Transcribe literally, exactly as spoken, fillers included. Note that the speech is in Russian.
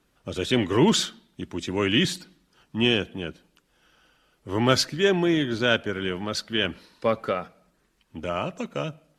А затем груз и путевой лист? Нет, нет. В Москве мы их заперли, в Москве. Пока. Да, пока.